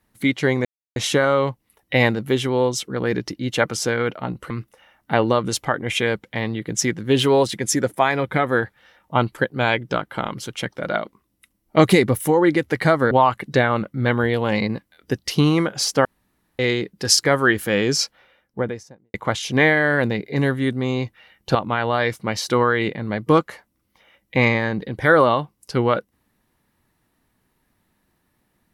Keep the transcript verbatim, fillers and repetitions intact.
featuring the show and the visuals related to each episode on Print. I love this partnership, and you can see the visuals. You can see the final cover on print mag dot com, so check that out. Okay, before we get the cover, walk down memory lane. The team started a discovery phase where they sent me a questionnaire and they interviewed me, taught my life, my story, and my book. And in parallel to what